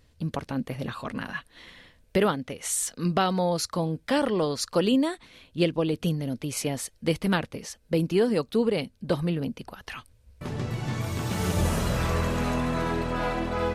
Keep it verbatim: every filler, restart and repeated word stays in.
importantes de la jornada. Pero antes, vamos con Carlos Colina y el boletín de noticias de este martes, veintidós de octubre de dos mil veinticuatro.